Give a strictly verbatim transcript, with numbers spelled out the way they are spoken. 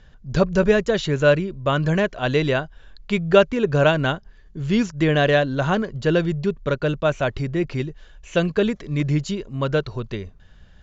धबधब्याच्या शेजारी बांधण्यात आलेल्या किग्गातील घरांना वीज देणाऱ्या लहान जलविद्युत प्रकल्पासाठीदेखील संकलित निधीची मदत होते.